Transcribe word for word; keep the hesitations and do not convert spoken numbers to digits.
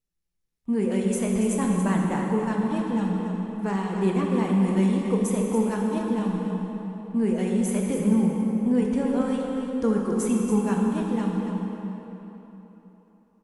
Người ấy sẽ thấy rằng bạn đã cố gắng hết lòng, và để đáp lại người ấy cũng sẽ cố gắng hết lòng. Người ấy sẽ tự nhủ, người thương ơi, tôi cũng xin cố gắng hết lòng.